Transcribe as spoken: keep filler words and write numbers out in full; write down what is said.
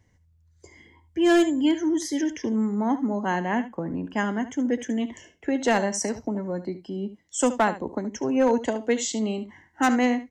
بیاین یه روزی رو تو ماه مقرر کنیم که همتون بتونین توی جلسه خانوادگی صحبت بکنین، توی یه اتاق بشینین، همه